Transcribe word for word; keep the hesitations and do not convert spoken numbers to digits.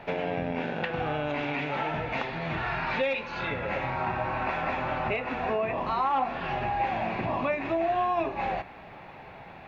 Gente, esse foi... Ah, mas um...